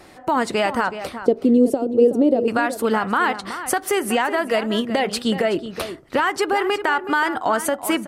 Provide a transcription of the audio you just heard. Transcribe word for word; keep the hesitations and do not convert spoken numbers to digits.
पहुंच गया था, जबकि न्यू साउथ वेल्स में रविवार सोलह मार्च सबसे ज्यादा गर्मी दर्ज की गई। राज्य भर में तापमान औसत से